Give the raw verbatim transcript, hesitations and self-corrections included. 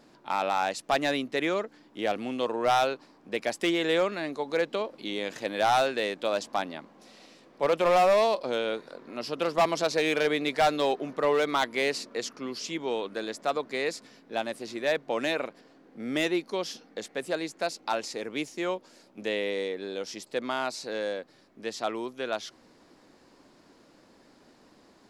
a la España de interior y al mundo rural de Castilla y León en concreto y en general de toda España. Por otro lado, eh, nosotros vamos a seguir reivindicando un problema que es exclusivo del Estado, que es la necesidad de poner médicos especialistas al servicio de los sistemas eh, de salud de las